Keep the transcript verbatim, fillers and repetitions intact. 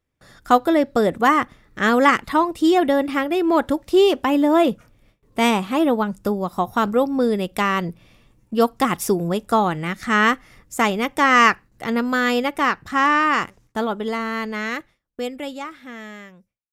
เขาก็เลยเปิดว่าเอาล่ะท่องเที่ยวเดินทางได้หมดทุกที่ไปเลยแต่ให้ระวังตัวขอความร่วมมือในการยกการ์ดสูงไว้ก่อนนะคะใส่หน้ากากอนามัยหน้ากากผ้าตลอดเวลานะเว้นระยะห่าง